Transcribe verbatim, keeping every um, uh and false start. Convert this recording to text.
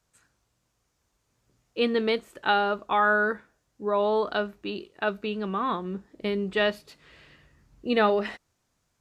in the midst of our role of be of being a mom, and just, you know,